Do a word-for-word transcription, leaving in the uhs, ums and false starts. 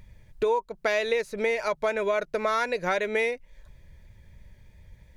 stock पैलेसमे अपन वर्तमान घरमे